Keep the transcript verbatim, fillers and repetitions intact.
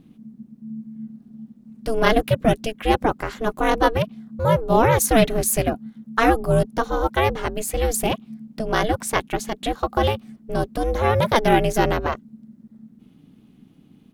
তোমালোকে প্ৰতিক্ৰিয়া প্ৰকাশ নকৰাৰ বাবে মই বৰ আচৰিত হৈছিলোঁ আৰু গুৰুত্ব সহকাৰে ভাবিছিলোঁ যে তোমালোক ছাত্ৰ ছাত্ৰীসকলে নতুন ধৰণে আদৰণি জনাবা।